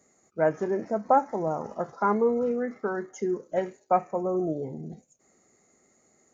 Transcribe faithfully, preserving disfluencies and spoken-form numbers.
Residents of Buffalo are commonly referred to as Buffalonians.